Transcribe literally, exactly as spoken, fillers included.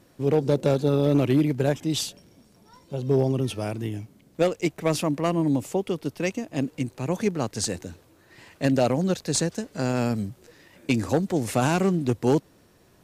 Waarop dat, dat uh, naar hier gebracht is, dat is bewonderenswaardig. Ja. Wel, ik was van plan om een foto te trekken en in het parochieblad te zetten. En daaronder te zetten, uh, in Gompel varen de boot